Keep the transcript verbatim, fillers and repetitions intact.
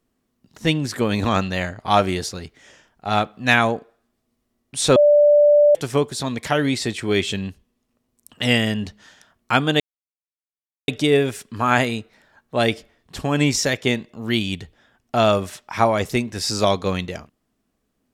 things going on there, obviously. Uh, now, so we have to focus on the Kyrie situation, and I'm going to give my, like, twenty-second read of how I think this is all going down.